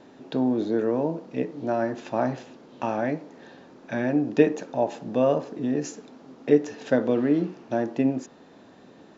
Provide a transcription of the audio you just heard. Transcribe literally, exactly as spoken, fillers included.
two zero eight nine five I and date of birth is eight February nineteen